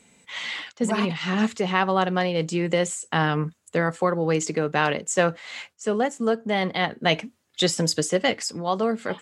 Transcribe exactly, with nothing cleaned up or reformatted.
Doesn't right. mean you have to have a lot of money to do this. Um, there are affordable ways to go about it. So, so let's look then at like just some specifics. Waldorf